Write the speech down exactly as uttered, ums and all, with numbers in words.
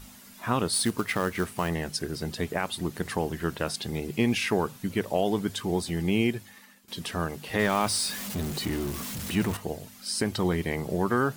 How to supercharge your finances and take absolute control of your destiny. In short, you get all of the tools you need to turn chaos into beautiful, scintillating order